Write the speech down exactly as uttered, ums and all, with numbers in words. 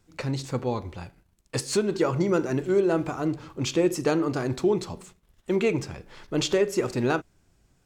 kann nicht verborgen bleiben. Es zündet ja auch niemand eine Öllampe an und stellt sie dann unter einen Tontopf. Im Gegenteil, man stellt sie auf den Lampen